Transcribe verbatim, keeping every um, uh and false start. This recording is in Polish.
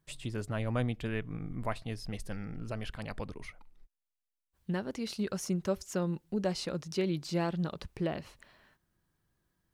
ze znajomymi, czy właśnie z miejscem zamieszkania podróży. Nawet jeśli osintowcom uda się oddzielić ziarno od plew,